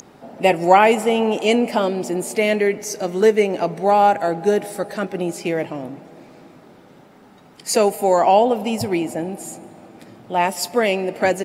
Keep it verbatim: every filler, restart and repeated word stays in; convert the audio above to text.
that rising incomes and standards of living abroad are good for companies here at home. So for all of these reasons, last spring, the President